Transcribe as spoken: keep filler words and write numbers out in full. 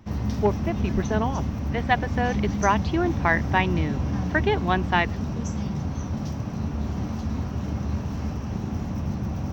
for fifty percent off. This episode is brought to you in part by New. Forget one size